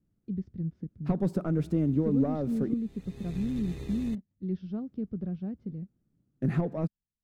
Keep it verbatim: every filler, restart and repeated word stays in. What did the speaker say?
Help us to understand your love for each other. And help us